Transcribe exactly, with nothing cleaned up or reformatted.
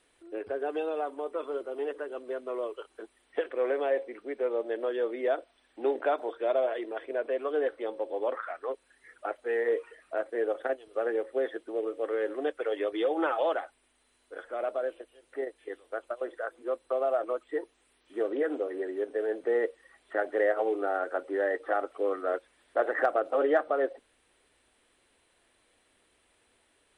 Están cambiando las motos, pero también están cambiando los el problema de circuitos donde no llovía nunca, pues que ahora imagínate lo que decía un poco Borja, ¿no? Hace hace dos años, me parece que fue, se tuvo que correr el lunes, pero llovió una hora. Pero es que ahora parece ser que, que lo que ha estado ha sido toda la noche lloviendo y evidentemente se han creado una cantidad de charcos, las, las escapatorias parece